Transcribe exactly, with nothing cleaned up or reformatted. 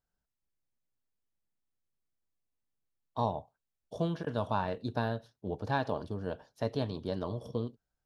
哦，烘制的话，一般我不太懂，就是在店里边能烘